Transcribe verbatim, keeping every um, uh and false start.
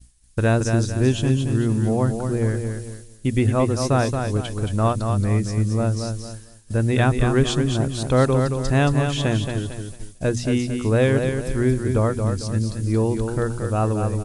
But as his vision grew more clear, he beheld a sight which could not amaze him less than the apparition that startled Tam O'Shanter as he glared through the darkness into the old kirk of Alloway.